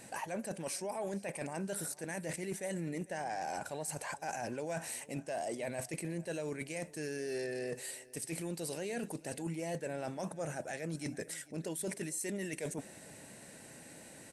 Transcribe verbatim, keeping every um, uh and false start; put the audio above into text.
الاحلام كانت مشروعه وانت كان عندك اقتناع داخلي فعلا ان انت خلاص هتحققها، اللي هو انت يعني افتكر ان انت لو رجعت آه، تفتكر وانت صغير كنت هتقول يا ده انا لما اكبر هبقى غني جدا، وانت وصلت للسن اللي كان في